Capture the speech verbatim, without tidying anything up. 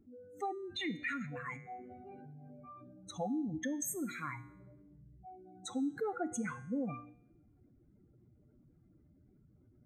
纷至沓来，从五洲四海，从各个角落。